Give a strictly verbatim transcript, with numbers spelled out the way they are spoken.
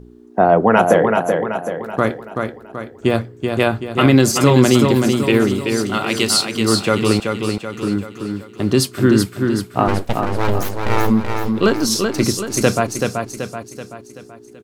Uh, we're not there. We're not there. We're not there. Right, right, right. Yeah, yeah, yeah. yeah. I mean, there's still I mean, there's many different theories. Uh, I guess, I guess you're juggling, juggling, juggling, and this proves. Uh, uh, um, let's, let's take a step back, step back, step back, step back, step back, step back.